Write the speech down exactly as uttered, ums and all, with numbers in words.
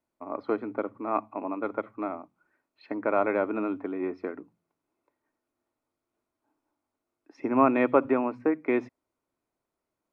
Association తరఫున మనందరి తరఫున శంకర్ ఆల్రెడీ అభినందనలు తెలియజేశాడు. సినిమా నేపథ్యం వస్తే కేసీ